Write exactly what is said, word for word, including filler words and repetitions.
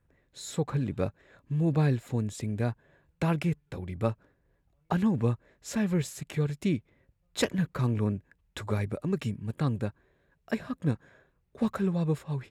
ꯁꯣꯛꯍꯜꯂꯤꯕ mobile ꯐꯣꯟꯁꯤꯡꯗ target ꯇꯧꯔꯤꯕ ꯑꯅꯧꯕ cyber security ꯆꯠꯅ-ꯀꯥꯡꯂꯣꯟ ꯊꯨꯒꯥꯏꯕ ꯑꯃꯒꯤ ꯃꯇꯥꯡꯗ ꯑꯩꯍꯥꯛꯅ ꯋꯥꯈꯜ ꯋꯥꯕ ꯐꯥꯎꯏ ꯫